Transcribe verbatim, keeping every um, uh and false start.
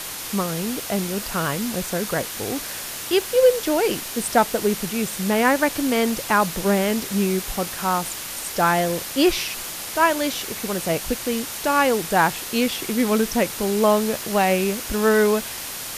mind and your time. We're so grateful. If you enjoy the stuff that we produce, may I recommend our brand new podcast, Style-ish. Stylish, if you want to say it quickly, style-ish, if you want to take the long way through.